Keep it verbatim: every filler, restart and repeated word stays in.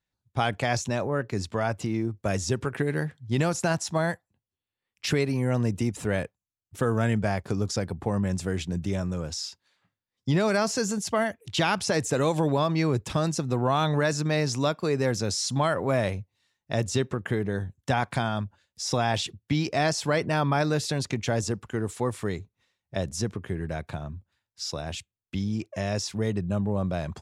Podcast Network is brought to you by ZipRecruiter. You know it's not smart? Trading your only deep threat for a running back who looks like a poor man's version of Dion Lewis. You know what else isn't smart? Job sites that overwhelm you with tons of the wrong resumes. Luckily, there's a smart way at ZipRecruiter.com slash BS. Right now, my listeners could try ZipRecruiter for free at ZipRecruiter.com slash BS. Rated number one by employees.